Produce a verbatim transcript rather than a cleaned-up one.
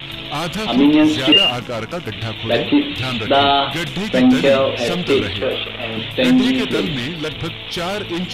आधा फुट ज्यादा आकार का गड्ढा खोदें। ध्यान रखें गड्ढे की तल समतल रहे। गड्ढे के तल में लगभग चार इंच